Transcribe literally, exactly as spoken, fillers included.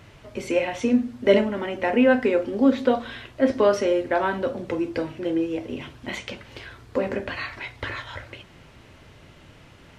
Y si es así, denle una manita arriba, que yo con gusto les puedo seguir grabando un poquito de mi día a día. Así que voy a prepararme para dormir.